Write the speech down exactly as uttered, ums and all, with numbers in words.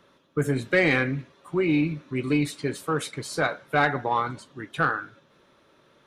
With his band, Cui released his first cassette, "Vagabonds Return".